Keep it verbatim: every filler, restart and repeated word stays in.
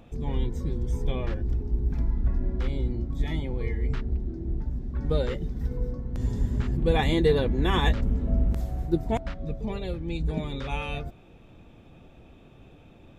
going to start in January, but but I ended up not. The point the point of me going live